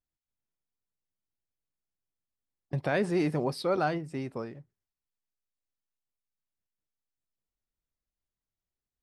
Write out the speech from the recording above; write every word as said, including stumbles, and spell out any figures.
انت عايز ايه؟ هو السؤال عايز ايه طيب؟